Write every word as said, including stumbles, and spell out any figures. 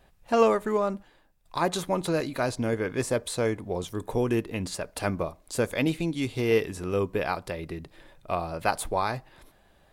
Hello everyone, I just want to let you guys know that this episode was recorded in September, so if anything you hear is a little bit outdated, uh, that's why.